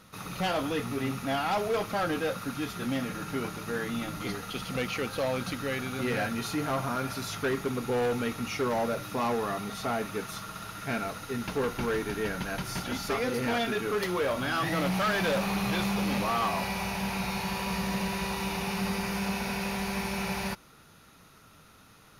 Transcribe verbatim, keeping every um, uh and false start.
kind of liquidy. Now I will turn it up for just a minute or two at the very end here. Just, just to make sure it's all integrated in yeah, there. And you see how Hans is scraping the bowl, making sure all that flour on the side gets kind of incorporated in. That's just you see it's blended pretty well. Now I'm going to turn it up just a minute. Wow.